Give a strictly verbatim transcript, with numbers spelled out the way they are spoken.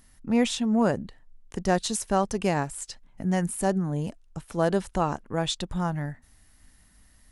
Meerschaum would. The Duchess felt aghast, and then suddenly a flood of thought rushed upon her.